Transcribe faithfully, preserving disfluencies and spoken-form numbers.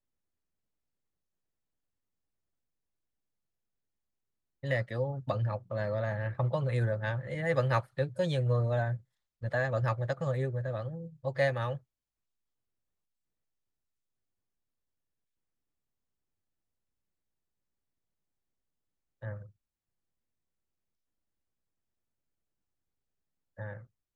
Ý là kiểu bận học là gọi là không có người yêu được hả? Ý thấy bận học kiểu có nhiều người gọi là người ta bận học, người ta có người yêu, người ta vẫn ok mà không? À, à.